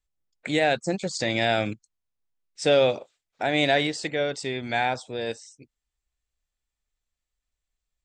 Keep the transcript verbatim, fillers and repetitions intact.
Yeah, it's interesting. Um, so I mean, I used to go to mass with